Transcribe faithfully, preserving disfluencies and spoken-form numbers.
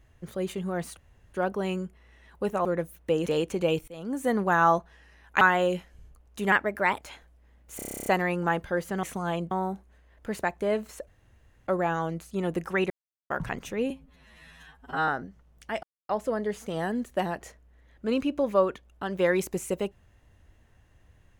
inflation who are struggling with all sort of base day-to-day things. And while I do not regret centering my personal line perspectives around, you know, the greater of our country, um, I also understand that many people vote on very specific